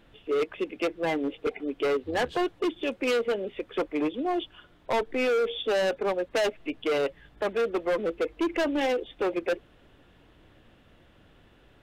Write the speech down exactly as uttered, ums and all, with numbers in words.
εξειδικευμένες τεχνικές δυνατότητες, τις οποίες ένας εξοπλισμός, ο οποίος προμηθεύτηκε, τον οποίο τον προμηθευτήκαμε στο δικαστήριο.